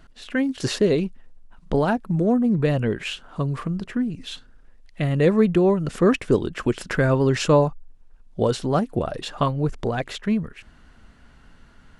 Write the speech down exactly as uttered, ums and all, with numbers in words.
Strange to say, black mourning banners hung from the trees, and every door in the first village which the travelers saw was likewise hung with black streamers.